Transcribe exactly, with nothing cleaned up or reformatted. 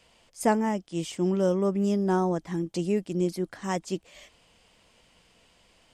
Sanga ki shunglo lobnyi na wa thang tigyu ki nizu khajik